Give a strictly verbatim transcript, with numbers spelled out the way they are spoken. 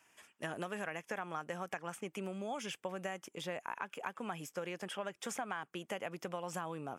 nového redaktora mladého, tak vlastne ty mu môžeš povedať, že ak, ako má históriu ten človek, čo sa má pýtať, aby to bolo zaujímavé.